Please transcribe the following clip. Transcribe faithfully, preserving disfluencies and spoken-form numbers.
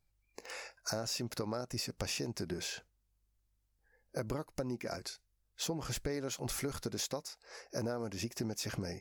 Asymptomatische patiënten dus. Er brak paniek uit. Sommige spelers ontvluchtten de stad en namen de ziekte met zich mee.